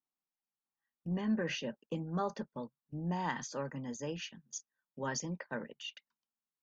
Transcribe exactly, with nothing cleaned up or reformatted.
Membership in multiple mass organizations was encouraged.